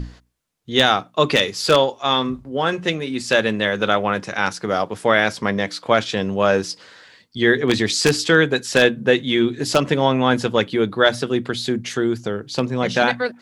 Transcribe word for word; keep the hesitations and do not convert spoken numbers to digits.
Yeah. Okay. So um, one thing that you said in there that I wanted to ask about before I ask my next question was your, it was your sister that said that you, something along the lines of like you aggressively pursued truth or something like she that. Never,